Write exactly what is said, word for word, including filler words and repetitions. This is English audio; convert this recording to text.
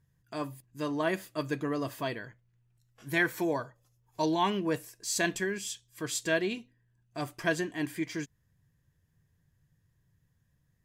of the life of the guerrilla fighter. Therefore, along with centers for study of present and future